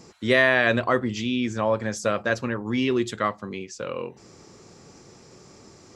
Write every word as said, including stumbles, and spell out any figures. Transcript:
Yeah, and the R P Gs and all that kind of stuff. That's when it really took off for me. So